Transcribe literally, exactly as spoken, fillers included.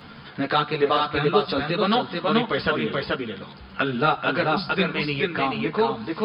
ने कहा कि लिबास पहन लो, चलते बनो, पैसा भी पैसा भी ले लो। अल्लाह अगर उस दिन मैंने ये काम देखो